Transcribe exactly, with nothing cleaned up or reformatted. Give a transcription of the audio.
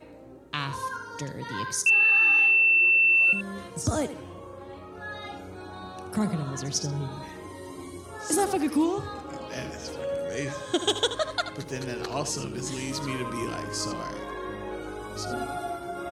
after the ex- But crocodiles are still here. Isn't that fucking cool? That is fucking amazing. But then that also just leads me to be like, sorry. So